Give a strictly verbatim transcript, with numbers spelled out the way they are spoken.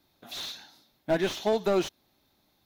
Now just hold those